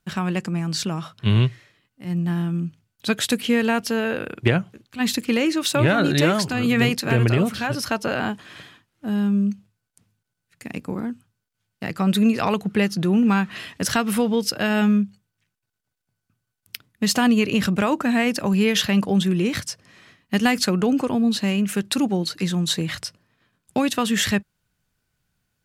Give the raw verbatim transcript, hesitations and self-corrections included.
Daar gaan we lekker mee aan de slag. Mm-hmm. En um, zal ik een stukje laten, ja? een klein stukje lezen of zo ja, van die tekst? Ja, dan je ben, weet waar het benieuwd. over gaat. Het gaat, uh, um, even kijken hoor. Ja, ik kan natuurlijk niet alle coupletten doen, maar het gaat bijvoorbeeld... Um, we staan hier in gebrokenheid, o Heer, schenk ons uw licht. Het lijkt zo donker om ons heen, vertroebeld is ons zicht. Ooit was uw schep